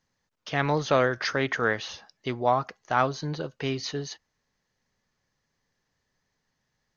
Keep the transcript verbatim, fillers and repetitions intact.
Camels are traitorous, they walk thousands of paces.